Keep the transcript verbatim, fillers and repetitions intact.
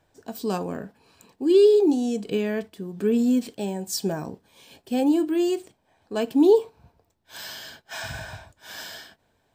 a flower. We need air to breathe and smell. Can you breathe like me?